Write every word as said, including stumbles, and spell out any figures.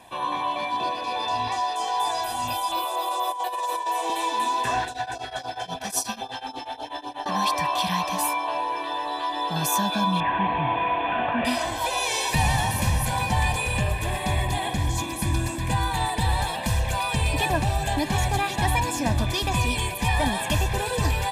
あの人嫌いです。浅神夫人、これ。けど昔から人探しは得意だし、きっと見つけてくれるよ。